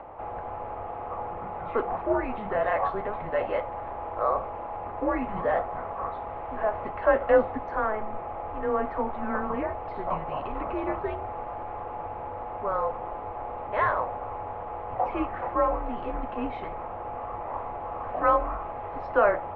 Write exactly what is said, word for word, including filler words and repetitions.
But before you do that, actually, don't do that yet. Uh, before you do that, you have to cut out the time. You know, I told you earlier to do the indicator thing? Well, now, take from the indication, from the start.